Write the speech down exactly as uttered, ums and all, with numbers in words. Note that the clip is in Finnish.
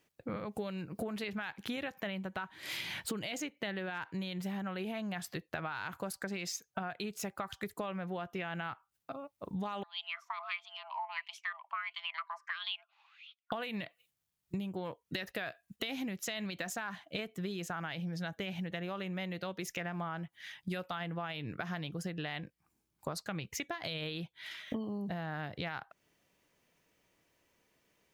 kun, kun siis mä kirjoittelin tätä sun esittelyä, niin sehän oli hengästyttävää, koska siis äh, itse kaksikymmentäkolmevuotiaana äh, valvoin jossain Helsingin yliopiston kartellilla, koska olin, olin niin kuin, tiedätkö, tehnyt sen, mitä sä et viisaana ihmisenä tehnyt, eli olin mennyt opiskelemaan jotain vain vähän niin kuin silleen, koska miksipä ei. Mm. Äh, ja